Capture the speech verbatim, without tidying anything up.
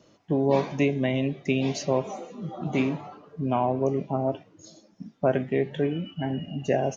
Two of the main themes of the novel are purgatory and jazz.